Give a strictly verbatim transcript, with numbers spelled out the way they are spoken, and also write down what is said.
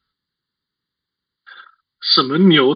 什么牛